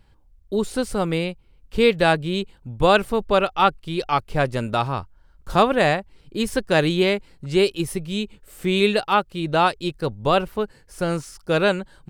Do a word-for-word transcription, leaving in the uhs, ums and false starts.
उस समें खेढा गी बर्फ पर हाकी आखेआ जंदा हा, खबरै इस करियै जे इसगी फील्ड हाकी दा इक बर्फ संस्करण